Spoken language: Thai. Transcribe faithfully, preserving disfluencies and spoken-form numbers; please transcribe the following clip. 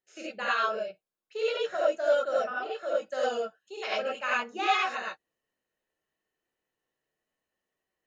สิบ ดาวเลย พี่ไม่เคยเจอ เกิดมาไม่เคยเจอที่ไหนบริการแย่ขนาด